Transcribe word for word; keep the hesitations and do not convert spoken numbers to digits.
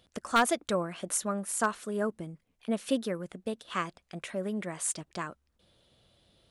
The closet door had swung softly open, and a figure with a big hat and trailing dress stepped out.